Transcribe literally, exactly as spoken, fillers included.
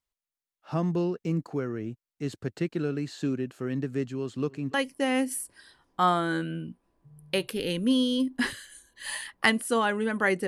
Humble inquiry is particularly suited for individuals looking like this, um, aka me. And so I remember I did